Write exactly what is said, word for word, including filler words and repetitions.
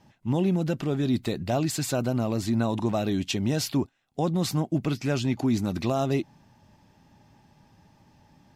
molimo da provjerite da li se sada nalazi na odgovarajućem mjestu, odnosno u prtljažniku iznad glave